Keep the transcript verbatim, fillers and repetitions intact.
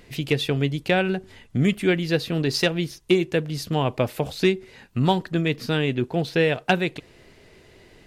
Simplification médicale, mutualisation des services et établissements à pas forcés, manque de médecins et de concerts avec